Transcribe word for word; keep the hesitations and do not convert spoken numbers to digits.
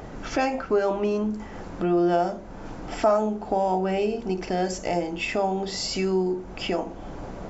Frank Wilmin Brewer, Fang Kuo Wei Nicholas and Cheong Siew Keong.